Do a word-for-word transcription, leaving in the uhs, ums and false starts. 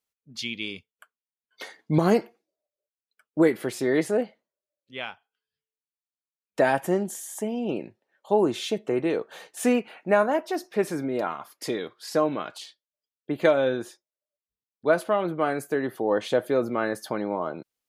G D. Mine? Wait, for seriously? Yeah. That's insane. Holy shit, they do. See, now that just pisses me off, too, so much. Because West Brom's minus thirty-four, Sheffield's minus twenty-one.